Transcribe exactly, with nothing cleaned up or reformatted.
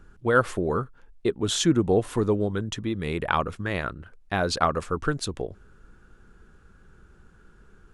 Wherefore, it was suitable for the woman to be made out of man, as out of her principle.